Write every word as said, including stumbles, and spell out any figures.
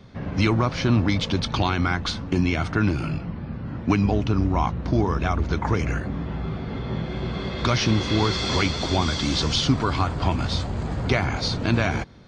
The eruption reached its climax in the afternoon, when molten rock poured out of the crater, gushing forth great quantities of superhot pumice, gas, and ash.